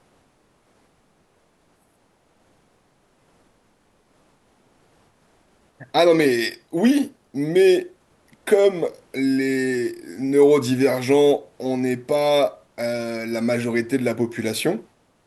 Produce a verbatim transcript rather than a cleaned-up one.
Ah non mais oui, mais comme les neurodivergents, on n'est pas euh, la majorité de la population,